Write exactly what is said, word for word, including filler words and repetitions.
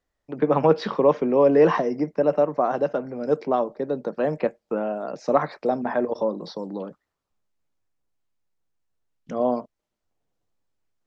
بيبقى ماتش خرافي، اللي هو اللي يلحق يجيب ثلاث اربع اهداف قبل ما نطلع وكده، انت فاهم. كانت آه، الصراحه كانت لمه حلوه خالص والله. اه